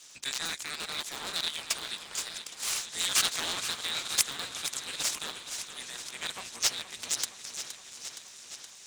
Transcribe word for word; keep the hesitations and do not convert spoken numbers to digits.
empecé a declarar a favor de la Junta de Llumsell. Ellos acababan de abrir el restaurante Gato Verdura en el primer concurso de pinos.